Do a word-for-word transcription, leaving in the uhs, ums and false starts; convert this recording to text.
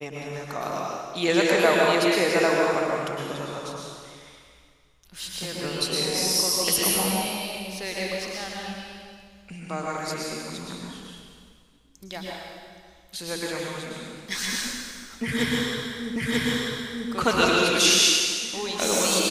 Bien, bien acabado. Y eso que la y eso que es la agua para controlar los ojos. Entonces, es como. Se debería cocinar. Va a agarrar así, más o menos. Ya. Eso es que yo no sé. Cuando se los. Uy,